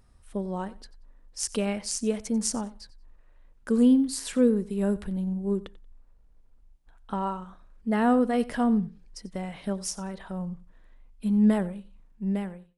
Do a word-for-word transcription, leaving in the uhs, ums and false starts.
for light, scarce yet in sight, gleams through the opening wood. Ah, now they come to their hillside home, in merry, merry